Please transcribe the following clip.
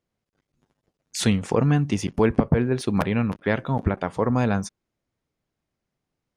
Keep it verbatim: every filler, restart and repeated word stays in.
Su informe anticipó el papel del submarino nuclear como plataforma de lanzamiento.